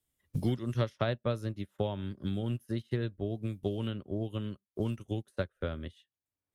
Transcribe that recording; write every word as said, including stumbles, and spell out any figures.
Gut unterscheidbar sind die Formen Mondsichel, Bogen, Bohnen, Ohren und rucksackförmig.